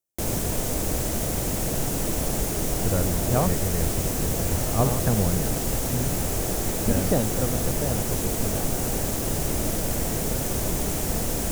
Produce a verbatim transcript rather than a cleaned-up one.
Ja. Allt kan vara en hjälp. Mm. Till exempel om man ska träna på sitt program.